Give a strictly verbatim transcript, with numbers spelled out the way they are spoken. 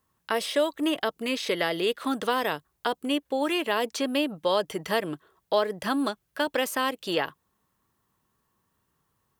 अशोक ने अपने शिलालेखों द्वारा अपने पूरे राज्य में बौद्ध धर्म और धम्म का प्रसार किया।